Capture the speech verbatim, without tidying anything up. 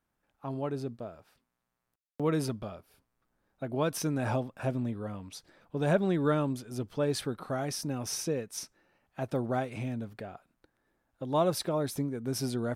on what is above. What is above? Like, what's in the he- heavenly realms? Well, the heavenly realms is a place where Christ now sits at the right hand of God. A lot of scholars think that this is a